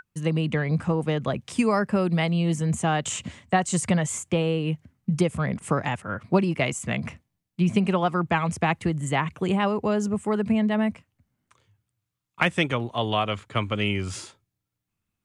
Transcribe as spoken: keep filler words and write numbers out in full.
they made during COVID, like Q R code menus and such, that's just going to stay different forever. What do you guys think? Do you think it'll ever bounce back to exactly how it was before the pandemic? I think a, a lot of companies